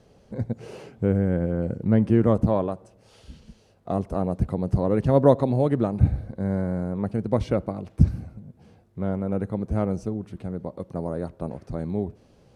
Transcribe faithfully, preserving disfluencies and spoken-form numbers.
Men Gud har talat. Allt annat är kommentarer. Det kan vara bra att komma ihåg ibland. Man kan inte bara köpa allt. Men när det kommer till Herrens ord så kan vi bara öppna våra hjärtan och ta emot.